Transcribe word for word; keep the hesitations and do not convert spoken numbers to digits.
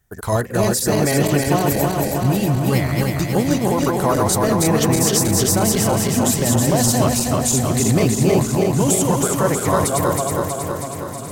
Card and spend management platform. MeWare, the only corporate card and spend management system designed to help you spend less money so you can make more. Most corporate credit cards are